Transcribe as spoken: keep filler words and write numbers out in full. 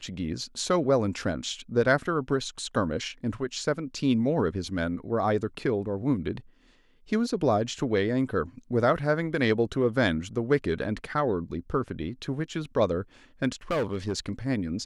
Portuguese so well entrenched that after a brisk skirmish, in which seventeen more of his men were either killed or wounded, he was obliged to weigh anchor, without having been able to avenge the wicked and cowardly perfidy to which his brother and twelve of his companions